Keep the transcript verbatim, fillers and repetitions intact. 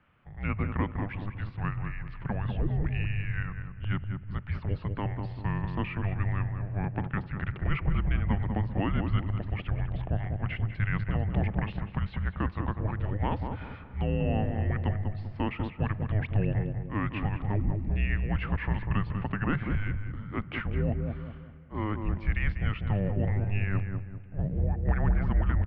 неоднократно уже записывали цифровой зум, и я записывался там с Сашей Мелвиным в подкасте «Говорит мышку», где мне недавно позвали, обязательно послушайте его выпуск, он очень интересный, он тоже про фальсификацию, как выходил у нас, но мы там с Сашей спорим, потому что он э, человек не очень хорошо разбирается в фотографии, отчего э, интереснее, что он не, у, у него не замылен